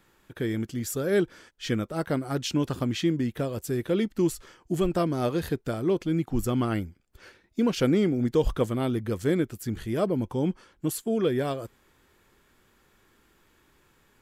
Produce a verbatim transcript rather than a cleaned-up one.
קיימת לישראל, שנטעה כאן עד שנות החמישים בעיקר עצי אקליפטוס, ובנתה מערכת תעלות לניקוז המים. עם השנים, ומתוך כוונה לגוון את הצמחייה במקום, נוספו ליער